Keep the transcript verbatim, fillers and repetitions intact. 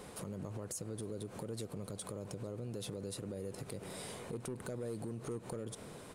ফোনে বা হোয়াটসঅ্যাপে যোগাযোগ করে যে কোনো কাজ করাতে পারবেন দেশে বা দেশের বাইরে থেকে। এই টোটকা বা এই গুণ প্রয়োগ করার